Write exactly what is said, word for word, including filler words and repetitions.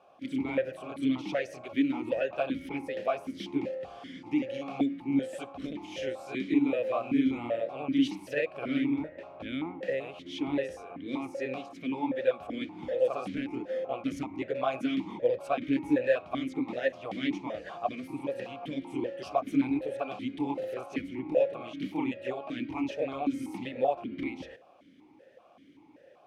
Zu einer, zu einer Scheiße gewinnen, also halt deine Fresse, ich weiß, es stimmt. Digi, Muck, Nüsse, Kuckschüsse, Illa, Vanilla und ich Zweckreime. Ja, echt scheiße. Du hast ja nichts verloren wie dein Freund, außer das Battle. Und das habt ihr gemeinsam, oder zwei Plätze in der Advance können wir eigentlich auch reinsparen. Aber lass uns mal der Deep Talk zurück. Du schmatzt in deinen Intros an und die Torte fährst jetzt Reporter mich, du voll Idiot, ein Punch von mir und es ist wie Mord, du Bitch.